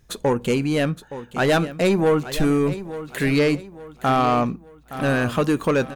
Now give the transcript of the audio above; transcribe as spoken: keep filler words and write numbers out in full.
or K V M, I am able to create, um, uh, how do you call it,